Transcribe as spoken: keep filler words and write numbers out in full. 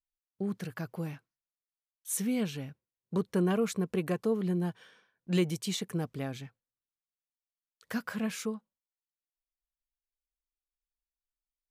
Утро какое! Свежее, будто нарочно приготовлено для детишек на пляже. Как хорошо!